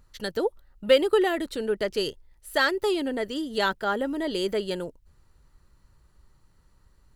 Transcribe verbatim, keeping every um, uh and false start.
కృష్ణతో బెనగులాడుచుండుటచే శాంతయనునది యా కాలమున లేదయ్యెను.